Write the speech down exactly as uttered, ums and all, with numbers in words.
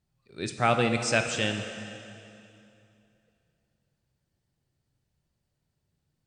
It was probably an exception.